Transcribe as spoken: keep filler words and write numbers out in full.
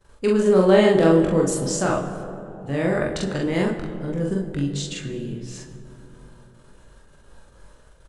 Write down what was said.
It was in a land down towards the south. There I took a nap under the beech trees.